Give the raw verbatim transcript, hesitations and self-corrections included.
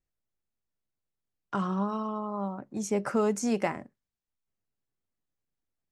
哦，一些科技感。